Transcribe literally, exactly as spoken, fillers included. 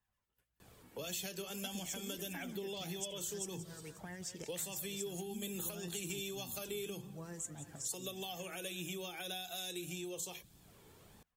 وأشهد أن محمدًا عبد الله ورسوله وصفيه من خلقه وخليله صلى الله عليه وعلى آله وصحبه